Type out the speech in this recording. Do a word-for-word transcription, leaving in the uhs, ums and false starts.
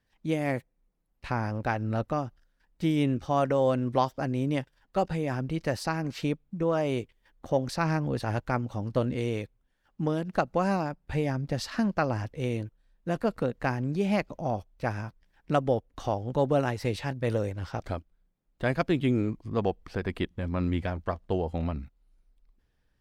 แยกทางกันแล้วก็จีนพอโดนบล็อกอันนี้เนี่ยก็พยายามที่จะสร้างชิปด้วยโครงสร้างอุตสาหกรรมของตนเองเหมือนกับว่าพยายามจะสร้างตลาดเองแล้วก็เกิดการแยกออกจากระบบของ globalization ไปเลยนะครับครับใช่ครับจริงๆระบบเศรษฐกิจเนี่ยมันมีการปรับตัวของมัน